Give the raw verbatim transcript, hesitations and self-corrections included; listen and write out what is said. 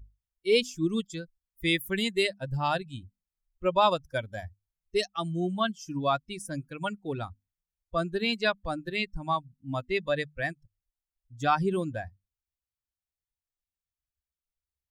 एह् शुरू च फेफड़ें दे अधार गी प्रभावत करदा ऐ ते अमूमन शुरुआती संक्रमण कोला पंदरें जां पंदरें थमां मते ब'रें परैंत्त जाहिर होंदा ऐ।